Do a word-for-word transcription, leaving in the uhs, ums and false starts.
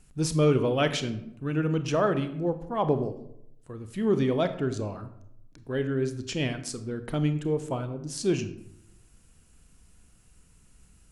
This mode of election rendered a majority more probable, for the fewer the electors are, the greater is the chance of their coming to a final decision.